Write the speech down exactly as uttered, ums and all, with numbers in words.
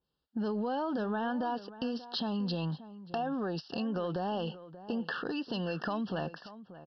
The world around us is changing every single day, increasingly complex.